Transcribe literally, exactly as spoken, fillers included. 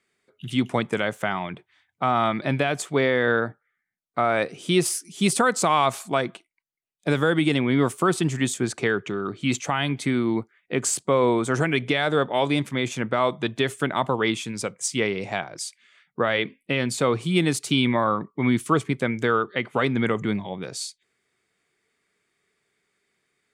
viewpoint that I found. Um, and that's where uh, he's he starts off like at the very beginning when we were first introduced to his character. He's trying to expose or trying to gather up all the information about the different operations that the C I A has, right? And so he and his team are, when we first meet them, they're like right in the middle of doing all of this.